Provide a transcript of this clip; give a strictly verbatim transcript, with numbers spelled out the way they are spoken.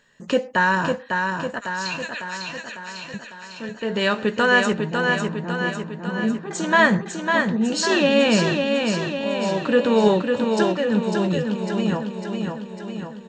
좋겠다. 좋겠다. 좋겠다. 절대 내 옆을 떠나지 떠나지 떠나지 떠나지. 하지만 하지만 동시에 어, 그래도 그래도 걱정되는 부분이 있긴 해요.